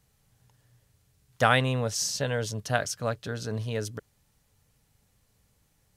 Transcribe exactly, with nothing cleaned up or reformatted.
dining with sinners and tax collectors, and he has